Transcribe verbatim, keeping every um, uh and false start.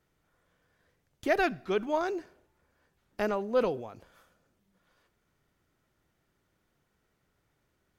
Get a good one and a little one.